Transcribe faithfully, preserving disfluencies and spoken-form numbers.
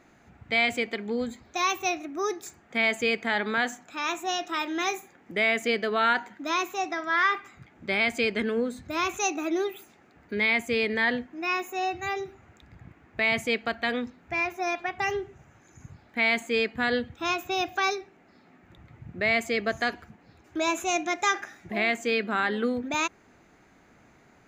त से तरबूज, त से तरबूज। थ से थर्मस, थ से थर्मस। द से दवात, द से दवात। ध से धनुष, ध से धनुष। न से नल, न से नल। प से पतंग, प से पतंग। फ से फल, फ से फल। ब से बतख, ब से बतख। भ से भालू,